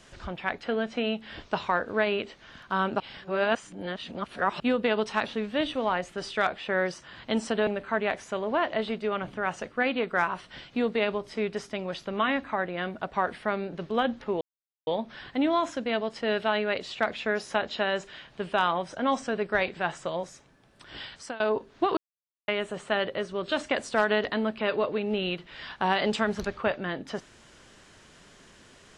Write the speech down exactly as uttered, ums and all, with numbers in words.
contractility, the heart rate. Um, you'll be able to actually visualize the structures instead of doing the cardiac silhouette as you do on a thoracic radiograph. You'll be able to distinguish the myocardium apart from the blood pool. And you'll also be able to evaluate structures such as the valves and also the great vessels. So what we do, as I said, is we'll just get started and look at what we need uh, in terms of equipment to